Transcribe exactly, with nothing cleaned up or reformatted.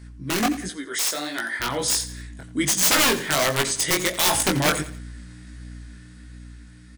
mainly because we were selling our house. We decided, however, to take it off the market